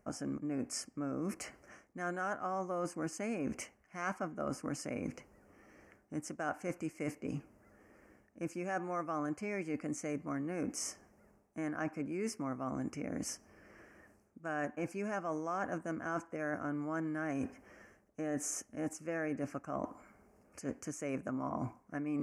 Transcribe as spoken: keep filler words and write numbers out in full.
thousand newts moved. Now, not all those were saved. Half of those were saved. It's about fifty-fifty. If you have more volunteers, you can save more newts. And I could use more volunteers. But if you have a lot of them out there on one night, it's it's very difficult to, to save them all. I mean,